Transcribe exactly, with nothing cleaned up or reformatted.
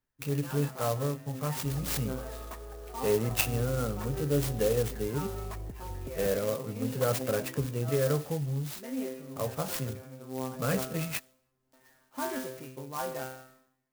que ele flertava com fascismo, sim. Ele tinha muitas das ideias dele, era, muitas das práticas dele eram comuns ao fascismo. Mas a gente